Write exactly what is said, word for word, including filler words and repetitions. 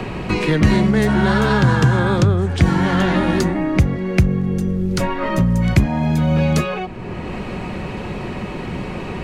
Can we make love tonight?